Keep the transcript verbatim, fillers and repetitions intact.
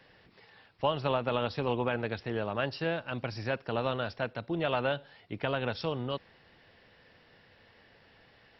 Fonts de la delegació del govern de Castella-La Manxa han precisat que la dona ha estat apunyalada i que l'agressor no...